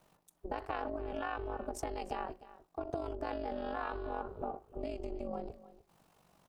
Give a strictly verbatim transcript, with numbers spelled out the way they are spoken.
Dakar woni laamorgo Sénégal ko toon galle laamorɗo leydi ndi woni